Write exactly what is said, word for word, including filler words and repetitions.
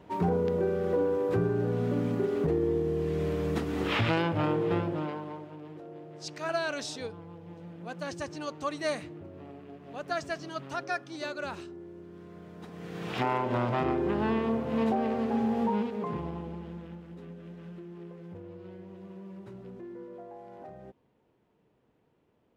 力ある主、私たちの砦、私たちの高き櫓、